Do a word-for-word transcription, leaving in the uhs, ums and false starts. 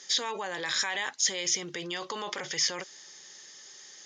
a Guadalajara se desempeñó como profesor